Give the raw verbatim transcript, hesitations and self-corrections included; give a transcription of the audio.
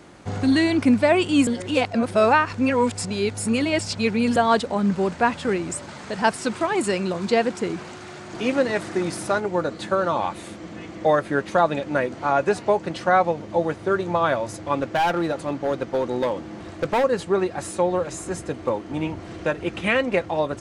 The Loon can very easily large onboard batteries that have surprising longevity. Even if the sun were to turn off, or if you're traveling at night, uh, this boat can travel over thirty miles on the battery that's on board the boat alone. The boat is really a solar-assisted boat, meaning that it can get all of its